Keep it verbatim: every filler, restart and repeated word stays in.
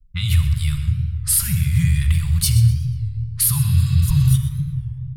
永迎岁月流金，送风。